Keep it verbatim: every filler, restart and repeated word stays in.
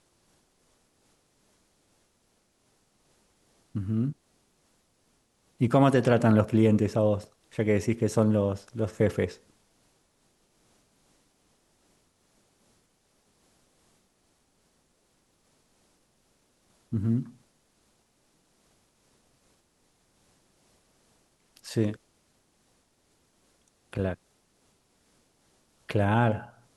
Ujú. ¿Y cómo te tratan los clientes a vos? Ya que decís que son los, los jefes. Ujú. Sí, claro. Claro.